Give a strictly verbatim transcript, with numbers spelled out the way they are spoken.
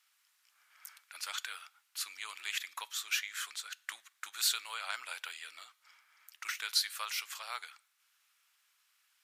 Dann sagt er zu mir und legt den Kopf so schief und sagt, du, du bist der neue Heimleiter hier, ne? Du stellst die falsche Frage.